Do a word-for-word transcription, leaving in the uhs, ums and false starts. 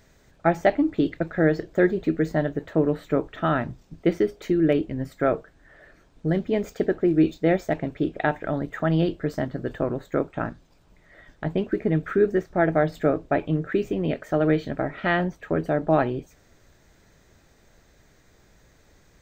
Our second peak occurs at thirty-two percent of the total stroke time. This is too late in the stroke. Olympians typically reach their second peak after only twenty-eight percent of the total stroke time. I think we could improve this part of our stroke by increasing the acceleration of our hands towards our bodies